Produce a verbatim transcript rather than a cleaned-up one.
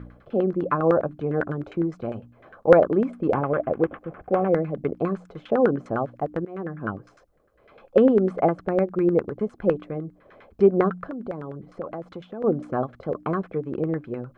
came the hour of dinner on Tuesday, or at least the hour at which the squire had been asked to show himself at the manor house. Eames, as by agreement with his patron, did not come down so as to show himself till after the interview,